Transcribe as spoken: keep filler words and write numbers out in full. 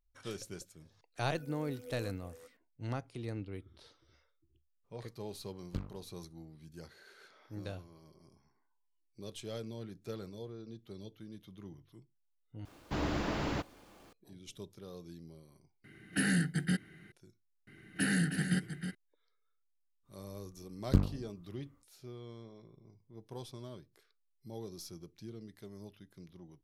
Естествено. а едно или Теленор? Mac или Android? Ох, как... това е особен въпрос, аз го видях. Да. А, значи а едно или Теленор е нито едното и нито другото. Mm. И защо трябва да има... а, за Mac и Android а, въпрос на навик. Мога да се адаптирам и към едното и към другото.